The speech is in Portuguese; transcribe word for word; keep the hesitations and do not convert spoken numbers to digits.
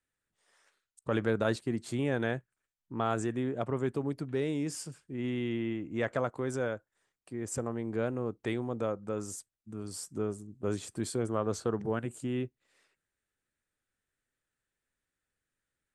com a liberdade que ele tinha, né? Mas ele aproveitou muito bem isso e, e aquela coisa que, se eu não me engano, tem uma da- das, dos- das, das instituições lá da Sorbonne que